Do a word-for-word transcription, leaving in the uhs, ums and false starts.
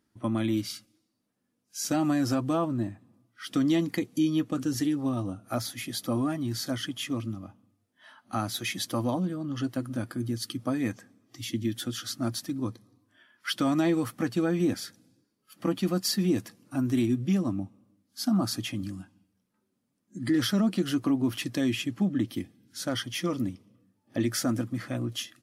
помолись. Самое забавное, что нянька и не подозревала о существовании Саши Черного. А существовал ли он уже тогда, как детский поэт, тысяча девятьсот шестнадцатый год, что она его в противовес, в противоцвет Андрею Белому сама сочинила. Для широких же кругов читающей публики Саша Черный, Александр Михайлович